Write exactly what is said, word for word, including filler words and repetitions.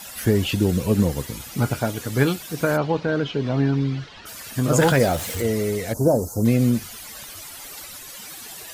ושידור מאוד מאוד טוב. ואתה חייב לקבל את ההערות האלה שגם הם... מה זה חייב? אתה יודע, לפעמים...